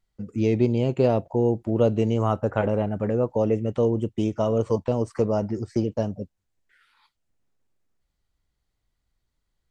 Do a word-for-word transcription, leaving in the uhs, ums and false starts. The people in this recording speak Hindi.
ये भी नहीं है कि आपको पूरा दिन ही वहां पे खड़े रहना पड़ेगा। कॉलेज में तो वो जो पीक आवर्स होते हैं उसके बाद उसी के टाइम पे।